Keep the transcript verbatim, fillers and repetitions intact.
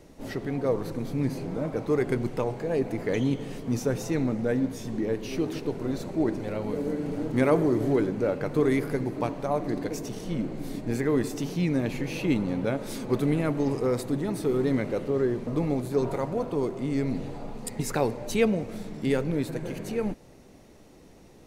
В шопенгауэровском смысле, да, которая как бы толкает их, и они не совсем отдают себе отчет, что происходит. Мировой. Мировой воли, да, которая их как бы подталкивает как стихию. Есть такое стихийное ощущение, да. Вот у меня был студент в свое время, который думал сделать работу и искал тему, и одну из таких тем